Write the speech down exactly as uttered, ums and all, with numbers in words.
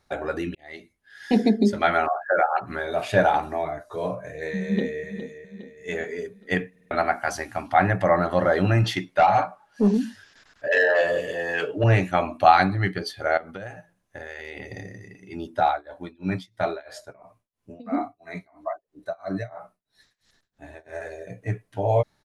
quella dei miei, semmai me la lasceranno, me la lasceranno ecco, e, e, e una casa in campagna, però ne vorrei una in città, uh-huh. eh, una in campagna mi piacerebbe, eh, in Italia, quindi una in città all'estero, una, uh-huh. una in campagna in Italia, eh, e poi